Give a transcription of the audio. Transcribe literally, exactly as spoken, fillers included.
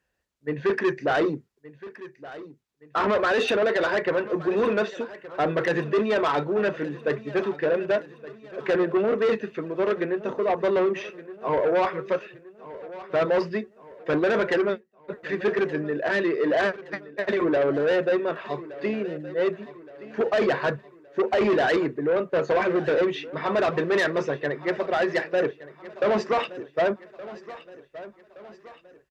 من فكره لعيب من فكره لعيب احمد معلش انا اقول لك على حاجه كمان. الجمهور نفسه اما كانت الدنيا معجونه في التجديدات والكلام ده، كان الجمهور بيهتف في المدرج ان انت خد عبد الله وامشي، اهو هو احمد فتحي، فاهم قصدي؟ فاللي انا بكلمك في فكره ان الاهلي الاهلي والاولويه دايما حاطين النادي فوق اي حد، فوق اي لعيب. اللي هو انت صباح الفل انت امشي. محمد عبد المنعم مثلا كان جاي فتره عايز يحترف، ده مصلحته، فاهم؟